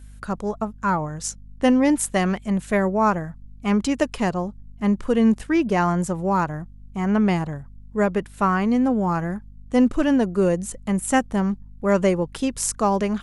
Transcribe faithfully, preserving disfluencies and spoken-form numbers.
couple of hours. Then rinse them in fair water. Empty the kettle and put in three gallons of water and the madder. Rub it fine in the water, then put in the goods and set them where they will keep scalding